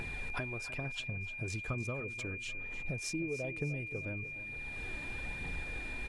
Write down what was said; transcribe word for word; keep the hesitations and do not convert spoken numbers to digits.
I must catch him as he comes out of church, and see what I can make of him.